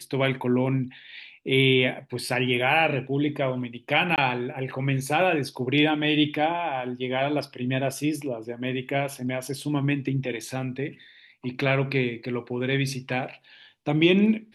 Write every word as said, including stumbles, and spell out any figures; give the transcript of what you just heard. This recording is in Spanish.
Cristóbal Colón, eh, pues al llegar a República Dominicana, al, al comenzar a descubrir América, al llegar a las primeras islas de América, se me hace sumamente interesante y claro que, que lo podré visitar. También